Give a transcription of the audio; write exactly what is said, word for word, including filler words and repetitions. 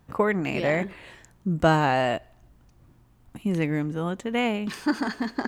coordinator, yeah. but he's a Groomzilla today.